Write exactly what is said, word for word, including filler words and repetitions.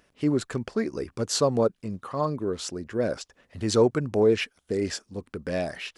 He was completely but somewhat incongruously dressed, and his open boyish face looked abashed.